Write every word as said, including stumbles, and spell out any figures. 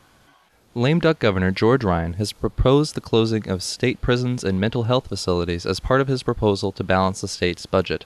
Lame duck Governor George Ryan has proposed the closing of state prisons and mental health facilities as part of his proposal to balance the state's budget.